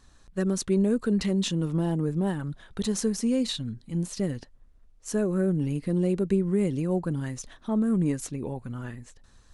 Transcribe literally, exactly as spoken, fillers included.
There must be no contention of man with man, but association instead. So only can labour be really organised, harmoniously organised.